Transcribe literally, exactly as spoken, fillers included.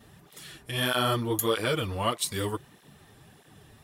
And we'll go ahead and watch the over